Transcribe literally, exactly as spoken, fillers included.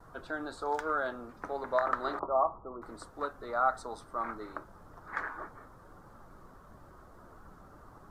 I turn this over and pull the bottom links off so we can split the axles from the